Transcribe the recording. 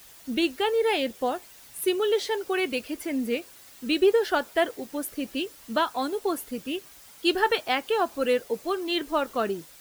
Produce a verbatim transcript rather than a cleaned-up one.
বিজ্ঞানীরা এরপর সিমুলেশন করে দেখেছেন যে বিবিধ সত্তার উপস্থিতি বা অনুপস্থিতি কিভাবে একে অপরের ওপর নির্ভর করে।